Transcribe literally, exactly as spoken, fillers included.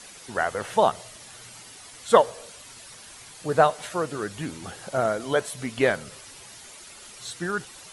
rather fun. So, without further ado, uh, let's begin. Spirit,